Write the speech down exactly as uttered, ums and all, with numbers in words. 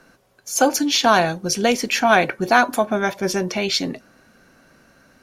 Sultan Shire was later tried without proper representation.